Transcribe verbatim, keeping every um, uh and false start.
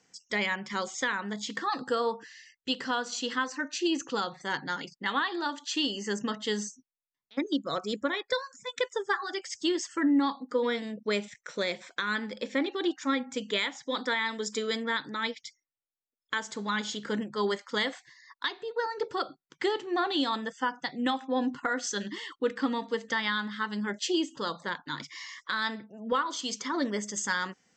Diane tells Sam that she can't go because she has her cheese club that night. Now, I love cheese as much as anybody, but I don't think it's a valid excuse for not going with Cliff. And if anybody tried to guess what Diane was doing that night as to why she couldn't go with Cliff, I'd be willing to put good money on the fact that not one person would come up with Diane having her cheese club that night. And while she's telling this to Sam,